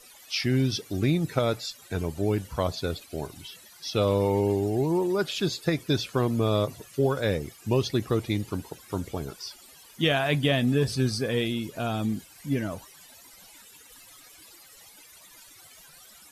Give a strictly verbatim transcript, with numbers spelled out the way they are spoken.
Choose lean cuts and avoid processed forms. So let's just take this from uh, four A, mostly protein from from plants. Yeah, again, this is a, um, you know,